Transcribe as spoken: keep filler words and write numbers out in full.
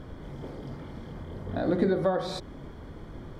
Uh, look at the verse